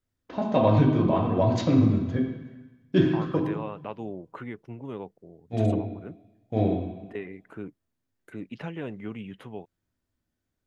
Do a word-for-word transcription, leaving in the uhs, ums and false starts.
파스타 만들 때도 마늘 왕창 넣는데? 아, 그 이거, 내가, 나도 그게 궁금해갖고 어, 찾아봤거든? 어, 근데 그, 그 이탈리안 요리 유튜버가